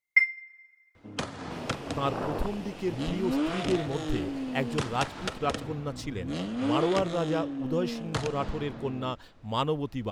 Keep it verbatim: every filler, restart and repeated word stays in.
তাঁর প্রথম দিকের প্রিয় স্ত্রীদের মধ্যে একজন রাজপুত রাজকন্যা ছিলেন মাড়োয়ার রাজা উদয় সিংহ রাঠোরের কন্যা মানবতী বাই।